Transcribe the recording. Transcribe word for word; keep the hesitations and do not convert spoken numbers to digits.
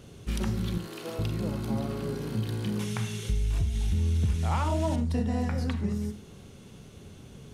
I wanted everything.